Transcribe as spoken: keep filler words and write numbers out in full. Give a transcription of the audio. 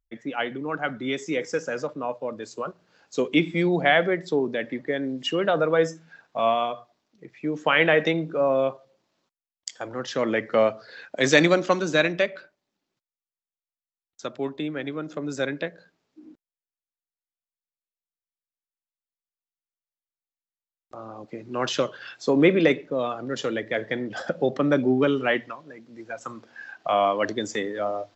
See, I do not have D S C access as of now for this one. So if you have it, so that you can show it. Otherwise, uh, if you find, I think, uh, I'm not sure, like, uh, is anyone from the Xerentech support team? Anyone from the Xerentech? Uh, okay, not sure. So maybe like, uh, I'm not sure, like I can open the Google right now. Like these are some, uh, what you can say, uh,